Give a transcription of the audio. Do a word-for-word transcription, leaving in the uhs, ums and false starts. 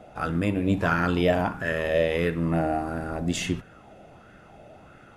almeno in Italia, è una disciplina